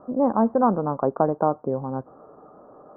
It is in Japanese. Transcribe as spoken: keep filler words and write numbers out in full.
ね、アイスランドなんか行かれたっていうお話